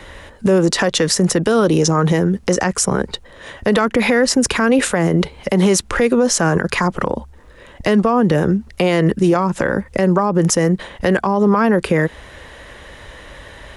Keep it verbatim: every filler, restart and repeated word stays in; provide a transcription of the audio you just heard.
though the touch of sensibility is on him, is excellent, and Doctor Harrison's county friend and his prig of a son are capital, and Bondum, and the author, and Robinson, and all the minor characters